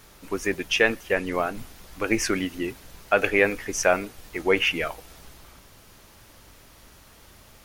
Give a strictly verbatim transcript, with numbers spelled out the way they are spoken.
Composé de Chen Tianyuan, Brice Ollivier, Adrian Crissan et Wei Xiao.